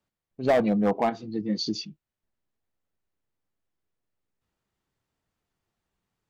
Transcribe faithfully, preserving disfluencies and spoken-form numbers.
不知道你有没有关心这件事情？